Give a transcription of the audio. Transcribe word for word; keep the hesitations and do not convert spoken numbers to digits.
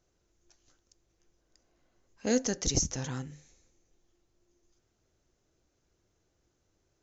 этот ресторан